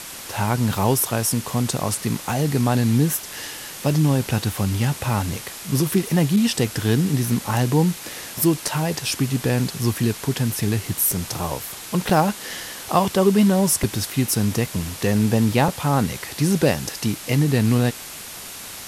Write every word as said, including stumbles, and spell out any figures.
Tagen rausreißen konnte aus dem allgemeinen Mist, war die neue Platte von Japanik. So viel Energie steckt drin in diesem Album, so tight spielt die Band, so viele potenzielle Hits sind drauf. Und klar, auch darüber hinaus gibt es viel zu entdecken, denn wenn Japanik, diese Band, die Ende der Nuller